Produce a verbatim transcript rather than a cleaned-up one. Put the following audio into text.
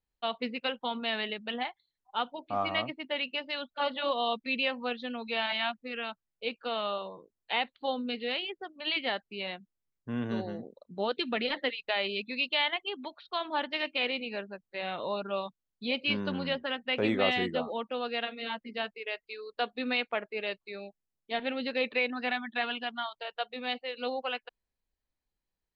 Physical form में available है। आपको हाँ किसी ना हाँ। किसी तरीके से उसका जो पीडीएफ वर्जन हो गया या फिर अ, एक ऐप फॉर्म में जो है ये सब मिल ही जाती है। हम्म हम्म हम्म। तो बहुत ही बढ़िया तरीका है ये, क्योंकि क्या है ना कि बुक्स को हम हर जगह कैरी नहीं कर सकते हैं। और अ, ये चीज तो मुझे हम्म, ऐसा लगता है कि सही कहा मैं सही जब कहा। ऑटो वगैरह में आती जाती रहती हूँ तब भी मैं ये पढ़ती रहती हूँ, या फिर मुझे कहीं ट्रेन वगैरह में ट्रेवल करना होता है तब भी मैं ऐसे लोगों को लगता है